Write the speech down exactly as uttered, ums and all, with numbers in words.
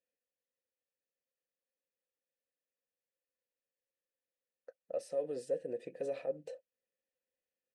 أصل هو بالذات إن في كذا حد